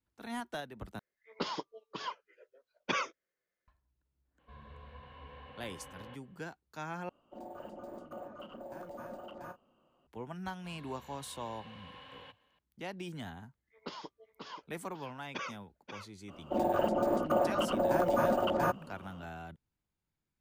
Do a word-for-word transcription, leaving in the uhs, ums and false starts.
Ternyata di pertandingan Leicester juga kalah. Liverpool menang nih dua kosong gitu. Jadinya Liverpool naiknya ke posisi tiga, Chelsea dan karena nggak